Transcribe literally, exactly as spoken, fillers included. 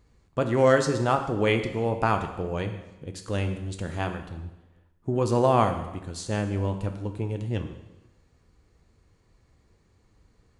"But yours is not the way to go about it, boy," exclaimed Mister Hammerton, who was alarmed because Samuel kept looking at him.